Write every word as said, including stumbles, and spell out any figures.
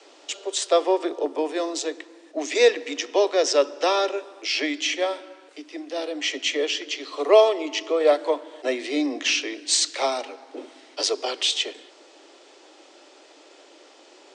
podstawowy obowiązek uwielbić Boga za dar życia i tym darem się cieszyć i chronić Go jako największy skarb. A zobaczcie,